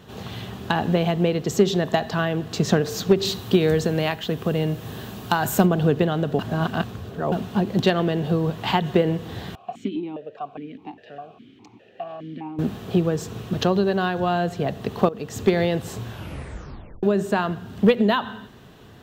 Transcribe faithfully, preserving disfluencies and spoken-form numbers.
Uh, they had made a decision at that time to sort of switch gears, and they actually put in uh, someone who had been on the board, uh, a gentleman who had been C E O of a company at that time. And um, he was much older than I was. He had the, quote, experience. It was um, written up